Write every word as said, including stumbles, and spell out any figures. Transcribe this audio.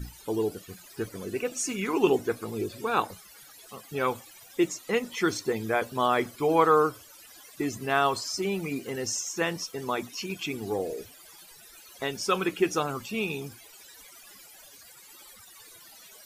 a little bit differently. They get to see you a little differently as well. Uh, you know, it's interesting that my daughter is now seeing me in a sense in my teaching role. And some of the kids on her team